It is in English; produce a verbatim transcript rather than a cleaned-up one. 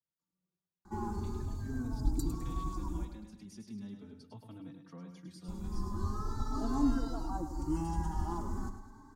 Locations in high-density city neighborhoods often omit drive-through service.